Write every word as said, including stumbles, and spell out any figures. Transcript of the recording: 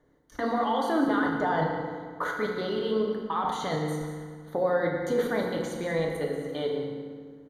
And we're also not done creating options for different experiences in